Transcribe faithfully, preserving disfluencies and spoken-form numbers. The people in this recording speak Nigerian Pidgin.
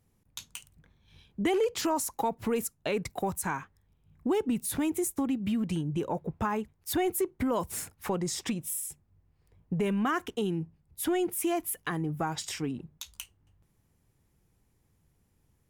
Daily Trust corporate headquarters wey be twenty-storey building dey occupy twenty plots for di streets. Dem mark im twentieth anniversary.